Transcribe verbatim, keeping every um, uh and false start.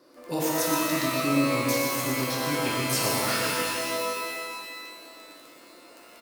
Oft suchte die Königin Zuflucht im Engen Zauberstab.